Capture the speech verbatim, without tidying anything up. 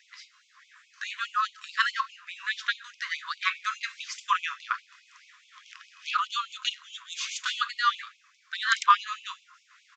তো এই জন্য এখানে যখন বিন্যাসটা করতে যাই একজনকে ফিক্সড করে যেতে হয়, তেরো জন যোগের কোনো বৈশিষ্ট্য যোগ দেওয়া যায়, এখানে পাঁচজন যোগ